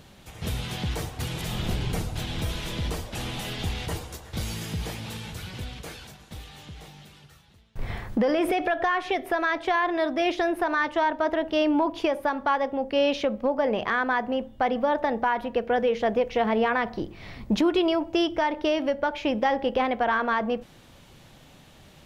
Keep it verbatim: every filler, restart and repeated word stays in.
दिल्ली से प्रकाशित समाचार निर्देशन समाचार पत्र के मुख्य संपादक मुकेश भोगल ने आम आदमी परिवर्तन पार्टी के प्रदेश अध्यक्ष हरियाणा की झूठी नियुक्ति करके विपक्षी दल के कहने पर आम आदमी